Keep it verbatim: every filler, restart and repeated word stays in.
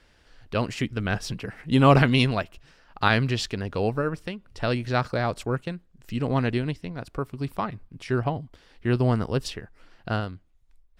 Don't shoot the messenger. You know what I mean? Like, I'm just going to go over everything, tell you exactly how it's working. If you don't want to do anything, that's perfectly fine. It's your home. You're the one that lives here. Um,